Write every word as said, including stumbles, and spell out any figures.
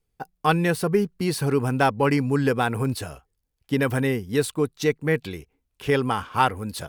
अन्य सबै पिसहरूभन्दा बढी मूल्यवान हुन्छ किनभने यसको चेकमेटले खेलमा हार हुन्छ।